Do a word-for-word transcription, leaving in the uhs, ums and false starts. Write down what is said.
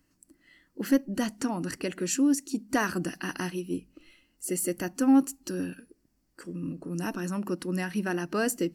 au fait d'attendre quelque chose qui tarde à arriver. C'est cette attente de, qu'on, qu'on a, par exemple, quand on arrive à la poste et